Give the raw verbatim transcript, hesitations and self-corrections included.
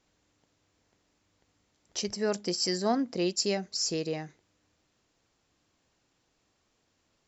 четвертый сезон третья серия